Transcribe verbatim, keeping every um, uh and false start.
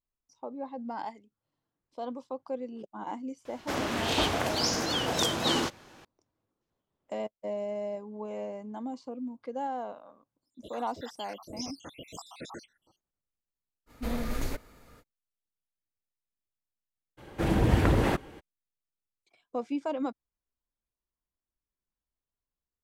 صحابي واحد مع أهلي، فأنا بافكّر اللي مع أهلي الساحل آآ وإنّما شرم وكده فوق العشر ساعات فاهم؟ إمم. هو في فرق ما